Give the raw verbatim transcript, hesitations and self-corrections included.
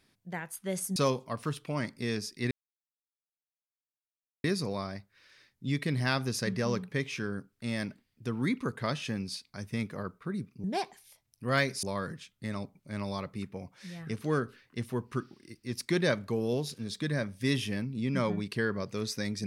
That's this. So our first point is it is a lie. You can have this idyllic mm-hmm. picture, and the repercussions, I think, are pretty myth. Right, it's large in a, in a lot of people. Yeah. If we're if we're, it's good to have goals and it's good to have vision. You know, mm-hmm. we care about those things.